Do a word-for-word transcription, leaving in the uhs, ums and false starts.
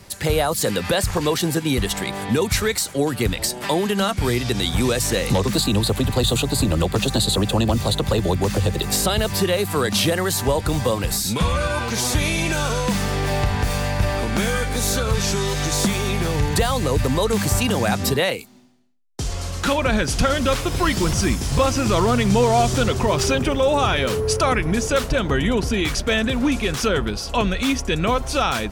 Payouts and the best promotions in the industry. No tricks or gimmicks. Owned and operated in the U S A. Moto Casino is a free-to-play social casino. No purchase necessary. twenty-one plus to play. Void where prohibited. Sign up today for a generous welcome bonus. Moto Casino. American Social Casino. Download the Moto Casino app today. Coda has turned up the frequency. Buses are running more often across Central Ohio. Starting this September, you'll see expanded weekend service on the east and north sides.